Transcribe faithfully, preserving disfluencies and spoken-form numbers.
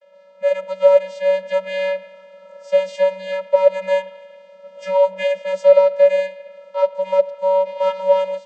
मेरे मज़ार से जमीन सेशन ये पार्लियामेंट जो भी फैसला करे हुकूमत को मानवान